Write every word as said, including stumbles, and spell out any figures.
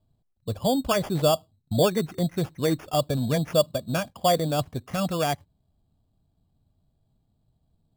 With home prices up, mortgage interest rates up, and rents up, but not quite enough to counteract